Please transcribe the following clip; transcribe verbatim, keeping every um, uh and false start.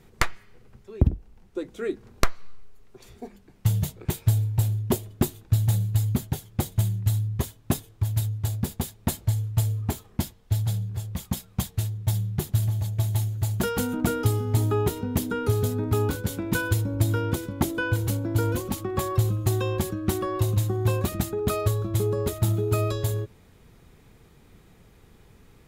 Three. Take three.